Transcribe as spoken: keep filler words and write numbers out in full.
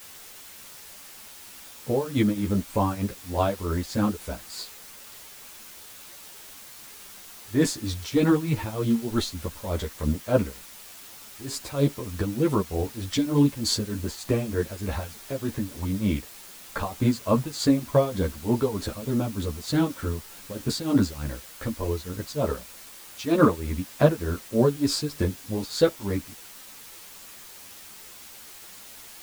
Or you may even find library sound effects. This is generally how you will receive a project from the editor. This type of deliverable is generally considered the standard as it has everything that we need. Copies of the same project will go to other members of the sound crew, like the sound designer, composer, et cetera. Generally, the editor or the assistant will separate the